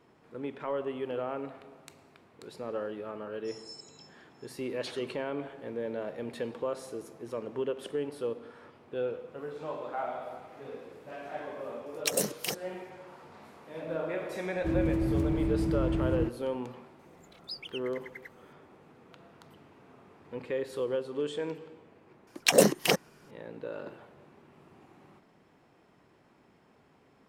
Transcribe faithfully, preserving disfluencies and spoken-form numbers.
Let me power the unit on. If it's not already on already. You see S J Cam, and then uh, M ten Plus is, is on the boot up screen. So the original will have the, that type of uh, boot up screen. And uh, we have a ten minute limit, so let me just uh, try to zoom through. Okay, so resolution. And uh,